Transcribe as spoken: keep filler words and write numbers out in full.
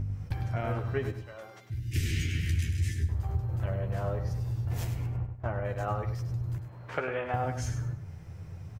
Uh, previous round. Alright, Alex. Alright, Alex. Put it in, Alex.